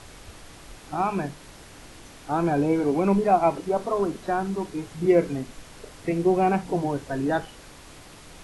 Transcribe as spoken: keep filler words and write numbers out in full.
Ah, me, ah, me alegro. Bueno, mira, aquí aprovechando que es viernes, tengo ganas como de salir a